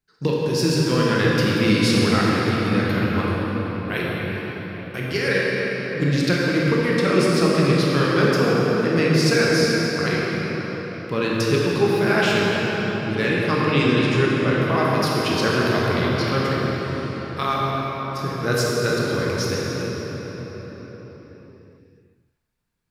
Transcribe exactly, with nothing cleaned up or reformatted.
Look, this isn't going on MTV, so we're not gonna give you that kind of money, right? I get it. When you start, when you put your toes in something experimental, it makes sense, right? But in typical fashion, with any company that is driven by profits, which is every company in this country, uh, that's that's a blanket statement.